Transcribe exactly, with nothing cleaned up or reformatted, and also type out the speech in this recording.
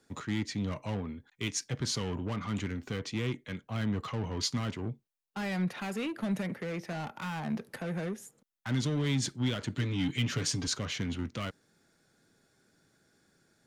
Creating Your Own. It's episode one hundred thirty-eight, and I'm your co-host, Nigel. I am Tazzy, content creator and co-host. And as always, we like to bring you interesting discussions with diverse